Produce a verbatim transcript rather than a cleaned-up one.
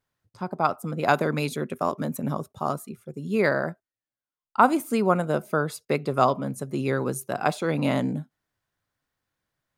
talk about some of the other major developments in health policy for the year. Obviously, one of the first big developments of the year was the ushering in